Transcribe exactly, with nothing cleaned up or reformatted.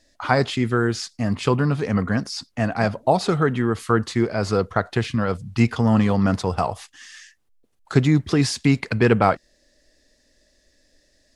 high achievers and children of immigrants. And I've also heard you referred to as a practitioner of decolonial mental health. Could you please speak a bit about